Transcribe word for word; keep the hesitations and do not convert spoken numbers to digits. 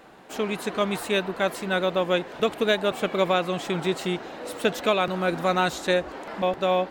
Przy ulicy Komisji Edukacji Narodowej, do którego przeprowadzą się dzieci z przedszkola numer dwanaście do